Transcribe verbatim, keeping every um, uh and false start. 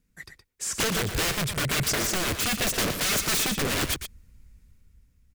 Scheduled package pickups is the cheapest and fastest shipping option.